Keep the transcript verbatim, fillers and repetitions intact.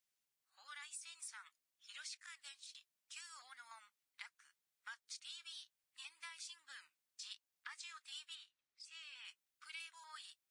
蓬莱仙山、広鹿電子、旧大野音、楽、マッチ ティーブイ、現代新聞、ジ、アジオ ティーブイ、西英、プレイボーイ、